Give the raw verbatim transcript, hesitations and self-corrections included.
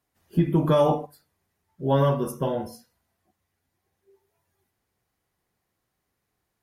He took out one of the stones.